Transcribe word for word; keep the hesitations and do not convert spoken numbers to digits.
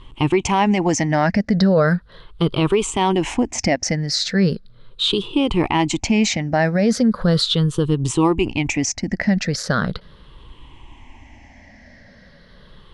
Every time there was a knock at the door, at every sound of footsteps in the street, she hid her agitation by raising questions of absorbing interest to the countryside.